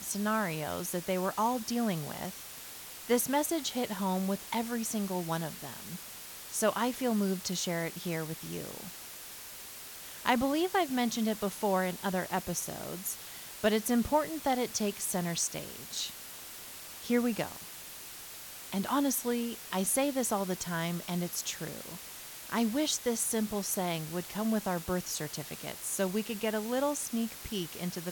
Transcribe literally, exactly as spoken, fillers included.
scenarios that they were all dealing with, this message hit home with every single one of them, so I feel moved to share it here with you. I believe I've mentioned it before in other episodes, but it's important that it takes center stage. Here we go. And honestly, I say this all the time, and it's true. I wish this simple saying would come with our birth certificates so we could get a little sneak peek into the